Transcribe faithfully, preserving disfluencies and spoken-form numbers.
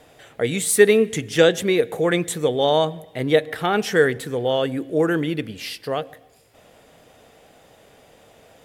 Are you sitting to judge me according to the law, and yet contrary to the law you order me to be struck?